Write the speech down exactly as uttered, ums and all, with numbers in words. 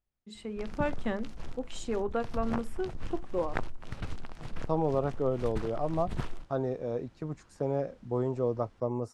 bir şey yaparken o kişiye odaklanması çok doğal. Tam olarak öyle oluyor ama hani e, iki buçuk sene boyunca odaklanması